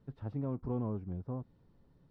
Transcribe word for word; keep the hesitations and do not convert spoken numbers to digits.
자신감을 불어넣어주면서